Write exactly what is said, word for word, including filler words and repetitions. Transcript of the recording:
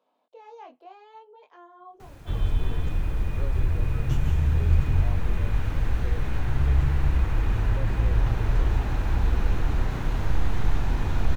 แกอย่าแกล้งไม่เอาสงสาร